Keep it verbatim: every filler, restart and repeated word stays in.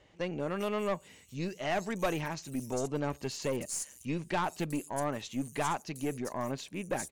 thing. No, no, no, no, no. You, everybody has to be bold enough to say it. You've got to be honest. You've got to give your honest feedback.